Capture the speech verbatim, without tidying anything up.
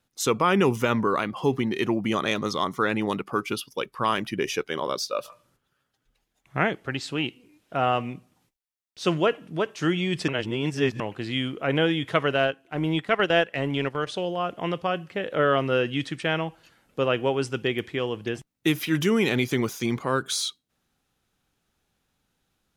So by November, I'm hoping it will be on Amazon for anyone to purchase with like Prime, two-day shipping, all that stuff. All right, pretty sweet. Um, so what what drew you to Neens in general? Because you, I know you cover that. I mean, you cover that and Universal a lot on the podcast or on the YouTube channel. But like, what was the big appeal of Disney? If you're doing anything with theme parks,